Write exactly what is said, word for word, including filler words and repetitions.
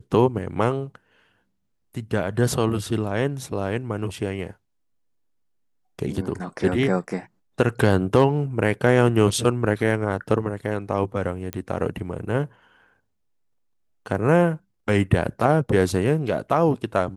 itu memang tidak ada solusi lain selain manusianya. Kayak gitu. Hmm, oke Jadi oke oke. tergantung mereka yang nyusun, mereka yang ngatur, mereka yang tahu barangnya ditaruh di mana. Karena by data biasanya nggak tahu kita